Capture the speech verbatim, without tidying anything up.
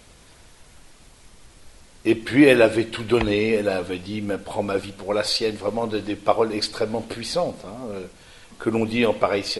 Et puis elle avait tout donné, elle avait dit mais prends ma vie pour la sienne, vraiment des, des paroles extrêmement puissantes hein, euh, que l'on dit en pareille